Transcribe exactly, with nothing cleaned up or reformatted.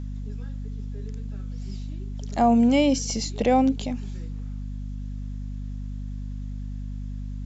а у меня есть сестренки